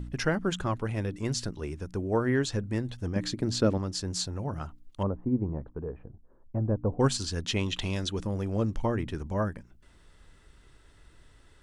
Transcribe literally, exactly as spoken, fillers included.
The trappers comprehended instantly that the warriors had been to the Mexican settlements in Sonora on a thieving expedition, and that the horses had changed hands with only one party to the bargain.